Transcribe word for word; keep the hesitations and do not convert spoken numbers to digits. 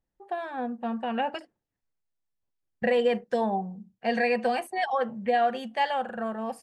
Pam, pam, pam. ¿Lo has escuchado? Reggaetón. El reggaetón ese o- de ahorita, el horroroso.